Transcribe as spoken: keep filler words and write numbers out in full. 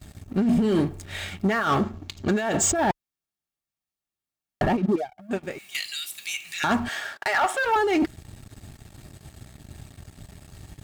Mm-hmm. Now, that said, that idea of getting off the beaten path, I also want to